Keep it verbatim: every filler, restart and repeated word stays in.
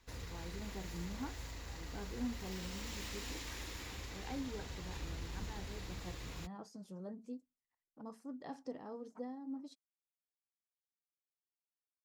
وعايزين ترجموها فبقوم كلموني بتشوفوا اي وقت بقى يعني عامله زي الدكاتره يعني انا اصلا شغلانتي المفروض افتر اورز ده مفيش